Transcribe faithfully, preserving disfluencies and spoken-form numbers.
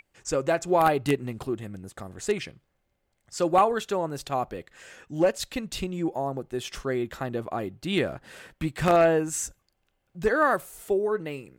So that's why I didn't include him in this conversation. So while we're still on this topic, let's continue on with this trade kind of idea, because there are four names